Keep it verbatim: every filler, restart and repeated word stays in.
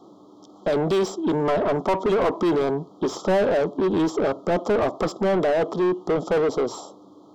And this, in my unpopular opinion, is fair, as it is a matter of personal dietary preferences.